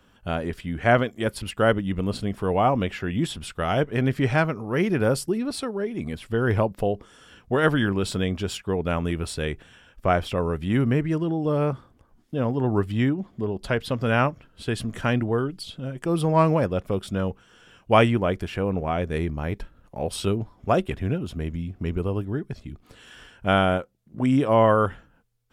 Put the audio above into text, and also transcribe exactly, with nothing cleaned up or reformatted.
Uh, if you haven't yet subscribed, but you've been listening for a while, make sure you subscribe. And if you haven't rated us, leave us a rating. It's very helpful. Wherever you're listening, just scroll down, leave us a five-star review, maybe a little, uh, you know, a little review, little type something out, say some kind words. Uh, it goes a long way. Let folks know why you like the show and why they might also like it. Who knows? Maybe, maybe they'll agree with you. Uh, we are